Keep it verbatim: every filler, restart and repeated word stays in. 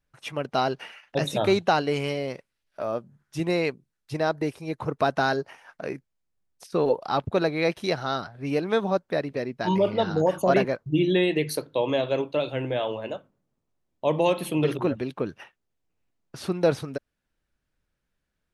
लक्ष्मण ताल, ऐसी अच्छा। कई ताले हैं अ, जिन्हें जिन्हें आप देखेंगे खुरपा ताल। सो आपको लगेगा कि हाँ रियल में बहुत प्यारी प्यारी ताले हैं मतलब यहाँ। बहुत और सारी अगर झीलें देख सकता हूँ मैं अगर उत्तराखंड में आऊँ, है ना? और बहुत ही सुंदर बिल्कुल सुंदर। बिल्कुल, सुंदर सुंदर